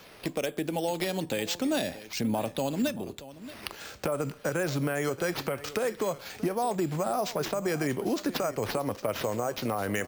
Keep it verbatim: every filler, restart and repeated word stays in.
par epidemiologiem un teica, ka nē, šim maratonam nebūtu. Tātad, rezumējot ekspertu teikto, ja valdība vēlas, lai sabiedrība uzticētos amatpersonu aicinājumiem,